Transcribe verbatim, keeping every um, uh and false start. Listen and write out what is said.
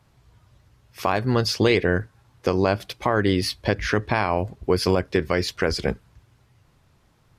Five months later, the Left Party's Petra Pau was elected vice president.